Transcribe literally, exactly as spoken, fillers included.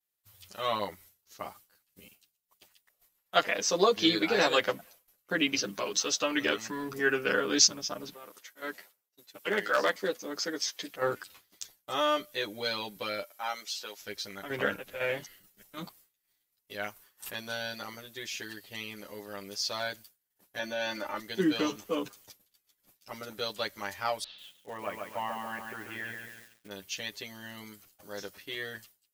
Oh, fuck me. Okay, so low-key, we can have, like, a pretty decent boat system to get mm-hmm. from here to there, at least, and it's not as bad of a trek. I gotta grow back here, it looks like it's too dark. Um, it will, but I'm still fixing that. I mean, during the day. Yeah. yeah, and then I'm gonna do sugarcane over on this side, and then I'm gonna build... Go. I'm gonna build, like, my house, or, like, like farm right through here, and then a chanting room right up here.